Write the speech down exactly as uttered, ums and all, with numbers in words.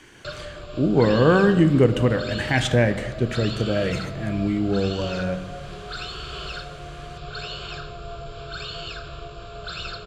Or you can go to Twitter and hashtag Detroit Today, and we will... Uh,